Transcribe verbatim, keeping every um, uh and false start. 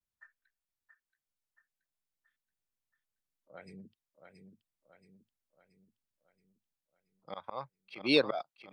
أها، كبير بقى.